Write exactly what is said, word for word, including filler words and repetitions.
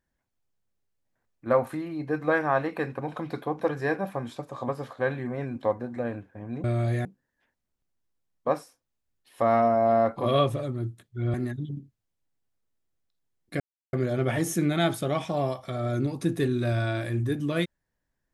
لو في ديدلاين عليك انت ممكن تتوتر زيادة، فمش هتعرف تخلصها في خلال اليومين بتوع الديدلاين، فاهمني؟ آه يعني. بس فكنت. اه فاهمك يعني. انا انا بحس ان انا بصراحه آه، نقطه الديدلاين